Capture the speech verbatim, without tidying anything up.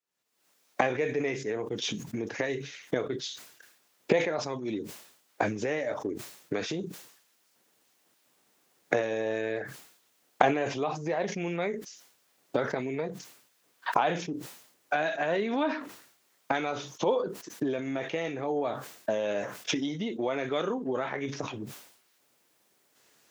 أنا بجد ناسي، أنا ما كنتش متخيّل يعني ما كنتش فاكر أصلًا هو بيقول إيه، قام زايق أخويا ماشي؟ آآ أنا في اللحظة دي عارف moon knight؟ اتفرّجت على moon knight؟ عارف أ أيوه، أنا فُقت لمّا كان هو آآ في إيدي وأنا جارّه ورايح أجيب صاحبي.